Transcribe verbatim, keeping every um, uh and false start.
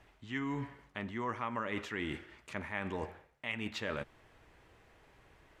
You and your Hammer A three can handle any challenge.